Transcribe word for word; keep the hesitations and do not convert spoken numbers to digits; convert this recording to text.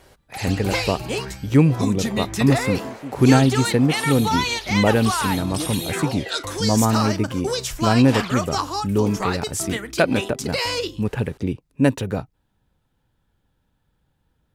ꯍꯦꯟꯒꯠꯂꯛꯄ, ꯌꯨꯝ ꯍꯣꯡꯂꯛꯄ ꯑꯃꯁꯨꯡ ꯈꯨꯟꯅꯥꯏꯒꯤ ꯁꯦꯟꯃꯤꯠꯂꯣꯟꯒꯤ ꯃꯔꯝꯁꯤꯡꯅ ꯃꯐꯝ ꯑꯁꯤꯒꯤ ꯃꯃꯥꯡꯉꯩꯗꯒꯤ ꯉꯥꯡꯅꯔꯛꯂꯤꯕ ꯂꯣꯟ ꯀꯌꯥ ꯑꯁꯤ ꯇꯞꯅ ꯇꯞꯅ ꯃꯨꯠꯊꯔꯛꯂꯤ ꯅꯠꯇ꯭ꯔꯒ